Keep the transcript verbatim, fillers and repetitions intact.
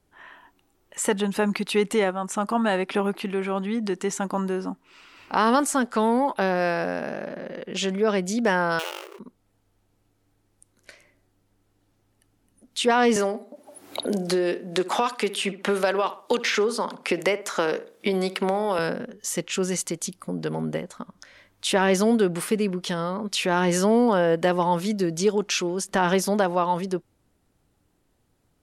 Cette jeune femme que tu étais à vingt-cinq ans, mais avec le recul d'aujourd'hui, de tes cinquante-deux ans. À vingt-cinq ans, euh, je lui aurais dit, ben, tu as raison de, de croire que tu peux valoir autre chose que d'être uniquement euh, cette chose esthétique qu'on te demande d'être. Tu as raison de bouffer des bouquins, tu as raison euh, d'avoir envie de dire autre chose, tu as raison d'avoir envie de